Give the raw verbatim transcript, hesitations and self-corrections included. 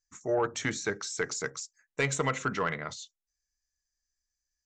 four two six six six. Thanks so much for joining us.